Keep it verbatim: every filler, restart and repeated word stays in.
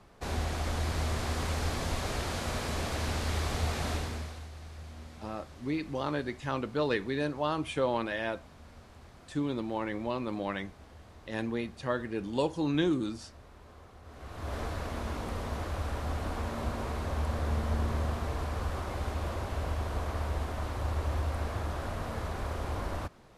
Uh, we wanted accountability. We didn't want them showing at two in the morning, one in the morning, and we targeted local news.